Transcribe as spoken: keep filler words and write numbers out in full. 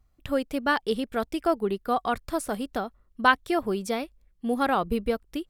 ହୋଇଥିବା ଏହି ପ୍ରତୀକଗୁଡ଼ିକ ଅର୍ଥ ସହିତ ବାକ୍ୟ ହୋଇଯାଏ, ମୁହଁର ଅଭିବ୍ୟକ୍ତି